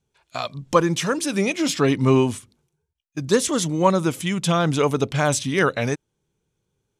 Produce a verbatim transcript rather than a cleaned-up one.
Uh, but in terms of the interest rate move, this was one of the few times over the past year, and it